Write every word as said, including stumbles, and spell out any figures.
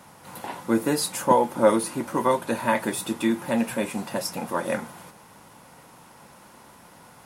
With this troll pose, he provoked the hackers to do penetration testing for him.